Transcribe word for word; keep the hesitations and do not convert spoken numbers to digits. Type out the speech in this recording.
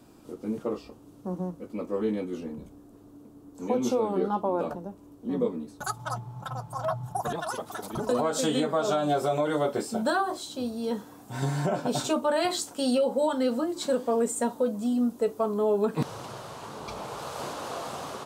Это нехорошо. Угу. Это направление движения. Хочу на поверхні, да? Либо угу. вниз. У вас ще є бажання занурюватися? Так, да, ще є. І щоб рештки його не вичерпалися, ходімте, панове.